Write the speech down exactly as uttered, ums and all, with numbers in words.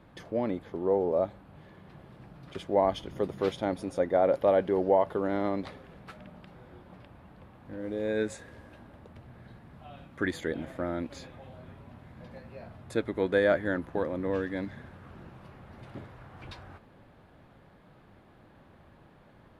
twenty Corolla. Just washed it for the first time since I got it. Thought I'd do a walk around. There it is. Pretty straight in the front. Typical day out here in Portland, Oregon.